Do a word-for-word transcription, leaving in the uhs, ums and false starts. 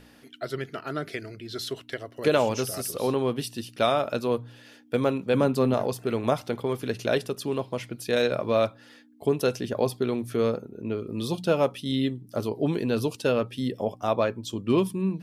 Also mit einer Anerkennung dieses Suchttherapeutischen Genau, das Status. Ist auch nochmal wichtig, klar. Also wenn man wenn man so eine Ausbildung macht, dann kommen wir vielleicht gleich dazu nochmal speziell, aber grundsätzlich Ausbildung für eine, eine Suchttherapie, also um in der Suchttherapie auch arbeiten zu dürfen,